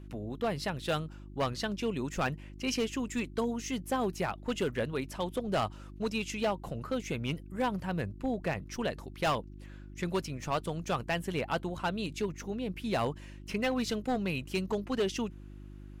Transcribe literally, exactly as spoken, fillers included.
不断上升，网上就流传这些数据都是造假或者人为操纵的，目的是要恐吓选民，让他们不敢出来投票。全国警察总长丹斯里阿都哈密就出面辟谣，前任卫生部每天公布的数据